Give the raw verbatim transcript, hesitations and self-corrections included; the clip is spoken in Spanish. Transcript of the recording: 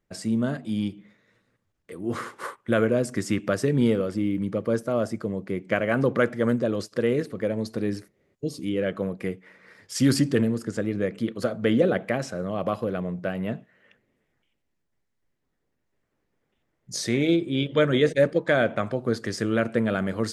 la cima y eh, uf, la verdad es que sí, pasé miedo, así mi papá estaba así como que cargando prácticamente a los tres, porque éramos tres hijos, y era como que sí o sí tenemos que salir de aquí. O sea, veía la casa, ¿no? Abajo de la montaña. Sí, y bueno, y esa época tampoco es que el celular tenga la mejor